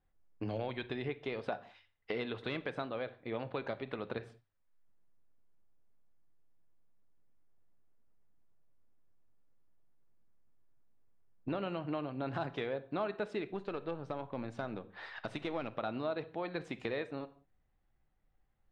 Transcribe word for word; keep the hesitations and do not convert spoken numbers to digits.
No, yo te dije que, o sea, eh, lo estoy empezando a ver y vamos por el capítulo tres. No, no, no, no, no, no, nada que ver. No, ahorita sí, justo los dos estamos comenzando. Así que bueno, para no dar spoilers, si querés, no.